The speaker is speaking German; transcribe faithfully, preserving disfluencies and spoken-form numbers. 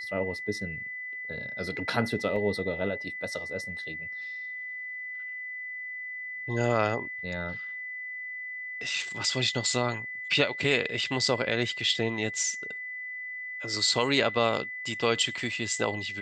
zwei Euro ist ein bisschen, äh, also du kannst für zwei Euro sogar relativ besseres Essen kriegen. Ja, Ja, ich, was wollte ich noch sagen? Ja, okay, ich muss auch ehrlich gestehen, jetzt, also sorry, aber die deutsche Küche ist ja auch nicht